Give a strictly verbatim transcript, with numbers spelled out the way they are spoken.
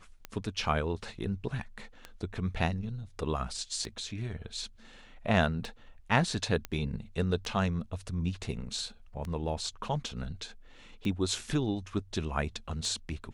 for the child in black, the companion of the last six years. And, as it had been in the time of the meetings on the lost continent, he was filled with delight unspeakable.